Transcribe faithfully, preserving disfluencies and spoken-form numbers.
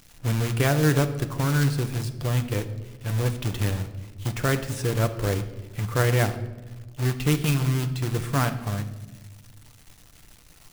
When we gathered up the corners of his blanket and lifted him, he tried to sit upright and cried out, "You're taking me to the front, aren't